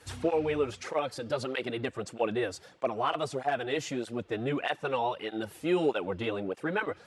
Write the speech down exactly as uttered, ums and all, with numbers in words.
four-wheelers, trucks, it doesn't make any difference what it is. But a lot of us are having issues with the new ethanol in the fuel that we're dealing with. Remember,